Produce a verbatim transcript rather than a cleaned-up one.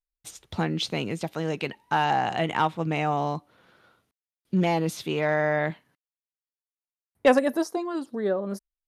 plunge thing is definitely like an uh, an alpha male manosphere. Yeah, it's like if this thing was real and this